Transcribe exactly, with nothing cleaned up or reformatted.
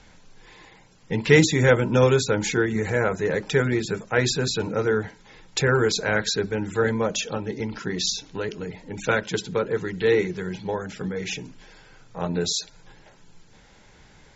In case you haven't noticed, I'm sure you have, the activities of ISIS and other terrorist acts have been very much on the increase lately. In fact, just about every day there is more information on this